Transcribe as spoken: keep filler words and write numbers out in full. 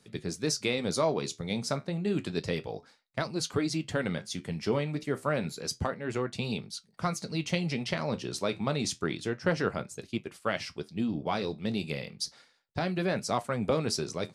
because this game is always bringing something new to the table. Countless crazy tournaments you can join with your friends as partners or teams. Constantly changing challenges like money sprees or treasure hunts that keep it fresh with new wild minigames. Timed events offering bonuses like